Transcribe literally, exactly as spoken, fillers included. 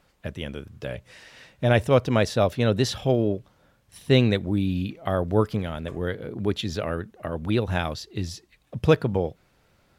at the end of the day. And I thought to myself, you know, this whole thing that we are working on, that we're, which is our, our wheelhouse, is applicable